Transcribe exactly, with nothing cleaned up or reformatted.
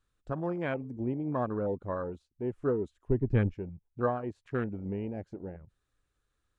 Tumbling out of the gleaming monorail cars, they froze to quick attention, their eyes turned to the main exit ramp.